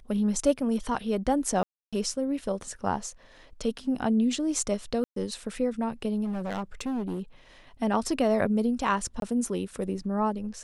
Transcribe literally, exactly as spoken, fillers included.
When he mistakenly thought he had done so, he hastily refilled his glass, taking unusually stiff doses for fear of not getting another opportunity, and altogether omitting to ask Puffin's leave for these maraudings.